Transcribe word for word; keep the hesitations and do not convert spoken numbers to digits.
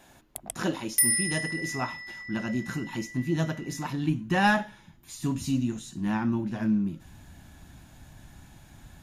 دخل حيز تنفيذ هذاك الاصلاح، ولا غادي يدخل حيز تنفيذ هذاك الاصلاح اللي دار في السوبسيديوس. نعم ولد عمي.